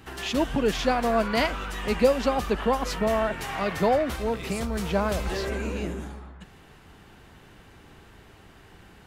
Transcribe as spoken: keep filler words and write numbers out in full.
She'll put a shot on net. It goes off the crossbar. A goal for Cameron Giles.